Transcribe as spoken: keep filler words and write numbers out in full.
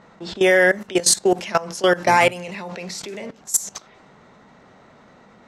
here, be a school counselor guiding and helping students?